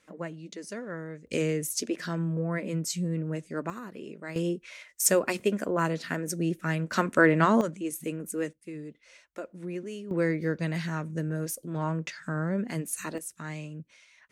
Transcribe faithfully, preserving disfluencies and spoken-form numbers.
what you deserve is to become more in tune with your body, right? So I think a lot of times we find comfort in all of these things with food, but really where you're going to have the most long-term and satisfying